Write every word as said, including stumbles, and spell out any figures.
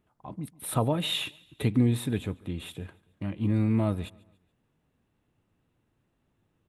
Abi savaş teknolojisi de çok değişti. Yani inanılmaz değişti.